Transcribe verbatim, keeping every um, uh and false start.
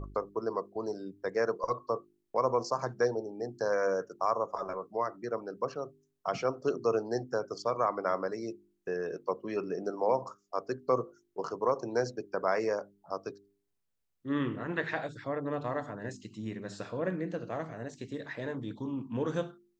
اكتر، كل ما تكون التجارب اكتر. وانا بنصحك دايما ان انت تتعرف على مجموعه كبيره من البشر عشان تقدر ان انت تسرع من عمليه التطوير، لان المواقف هتكتر وخبرات الناس بالتبعيه هتكتر. امم عندك حق في حوار ان انا اتعرف على ناس كتير، بس حوار ان انت تتعرف على ناس كتير احيانا بيكون مرهق